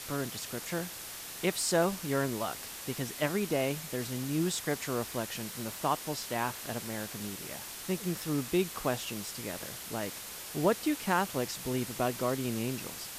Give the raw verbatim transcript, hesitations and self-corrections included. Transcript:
deeper into Scripture? If so, you're in luck, because every day there's a new Scripture reflection from the thoughtful staff at America Media, thinking through big questions together, like, what do Catholics believe about guardian angels?